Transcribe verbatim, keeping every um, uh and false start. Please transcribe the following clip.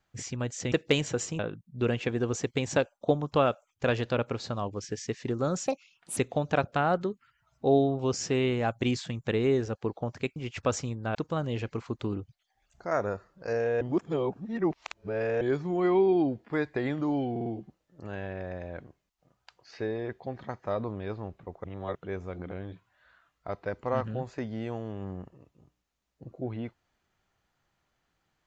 em cima de cem. Você pensa assim, durante a vida, você pensa como tua trajetória profissional, você ser freelancer, ser contratado, ou você abrir sua empresa por conta que, tipo assim, na... tu planeja pro futuro? Cara, é... não, é, mesmo eu pretendo é, ser contratado mesmo, procurar uma empresa grande, até para uhum. conseguir um, um currículo